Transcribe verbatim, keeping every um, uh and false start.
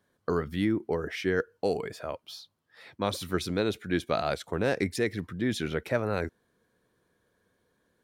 A review or a share always helps. Monsters versus Men is produced by Alex Cornett. Executive producers are Kevin Alex.